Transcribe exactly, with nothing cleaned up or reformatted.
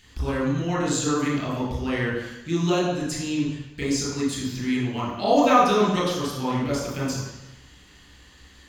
player, more deserving of a player. You led the team basically to three and one. All without Dillon Brooks, first of all, your best defensive